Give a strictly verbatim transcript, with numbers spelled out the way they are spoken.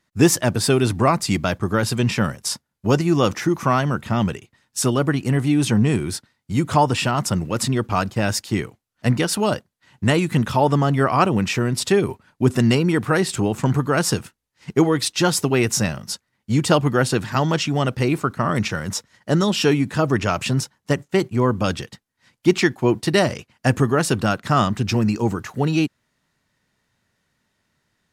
This episode is brought to you by Progressive Insurance. Whether you love true crime or comedy, celebrity interviews or news, you call the shots on what's in your podcast queue. And guess what? Now you can call them on your auto insurance too with the Name Your Price tool from Progressive. It works just the way it sounds. You tell Progressive how much you want to pay for car insurance, and they'll show you coverage options that fit your budget. Get your quote today at progressive dot com to join the over twenty-eight